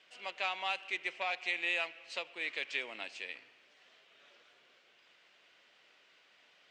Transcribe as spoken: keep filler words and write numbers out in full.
मकामात के दिफा के लिए हम सबको इकट्ठे होना चाहिए।